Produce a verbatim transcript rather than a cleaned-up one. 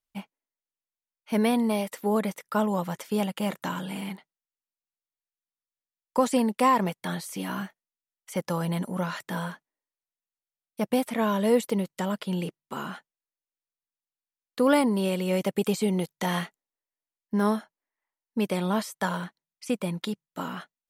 He menneet vuodet kaluavat vielä kertaalleen. Kosin käärmetanssia, se toinen urahtaa. Ja Petraa löystynyttä lakin lippaa. Tulennielijöitä piti synnyttää. No, miten lastaa, siten kippaa.